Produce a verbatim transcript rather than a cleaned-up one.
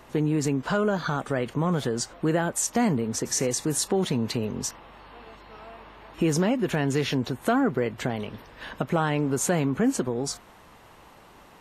been using polar heart rate monitors with outstanding success with sporting teams. He has made the transition to thoroughbred training, applying the same principles